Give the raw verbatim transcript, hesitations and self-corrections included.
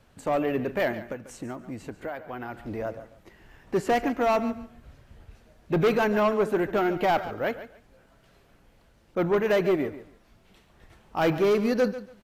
It's already the parent, but it's, you know, you subtract one out from the other. The second problem, the big unknown was the return on capital, right? But what did I give you? I gave you the